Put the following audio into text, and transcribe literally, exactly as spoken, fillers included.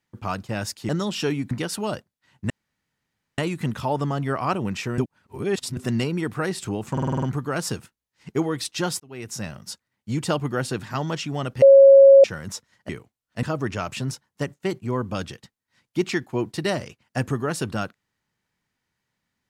podcast queue, and they'll show you. Guess what? Now, now you can call them on your auto insurance with the Name Your Price tool from Progressive. It works just the way it sounds. You tell Progressive how much you want to pay for insurance and coverage options that fit your budget. Get your quote today at Progressive dot com.